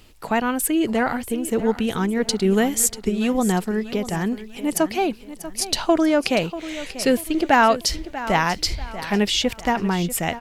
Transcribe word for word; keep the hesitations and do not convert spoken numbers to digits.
Quite honestly, there are things that will be on your to-do list that you will never get done, and it's okay. It's totally okay. So think about that, kind of shift that mindset.